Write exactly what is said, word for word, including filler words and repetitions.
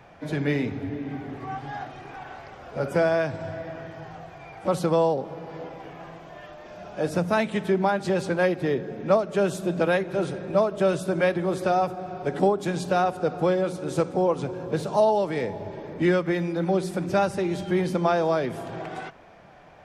To me, but uh, first of all, it's a thank you to Manchester United, not just the directors, not just the medical staff, the coaching staff, the players, the supporters. It's all of you. You have been the most fantastic experience of my life.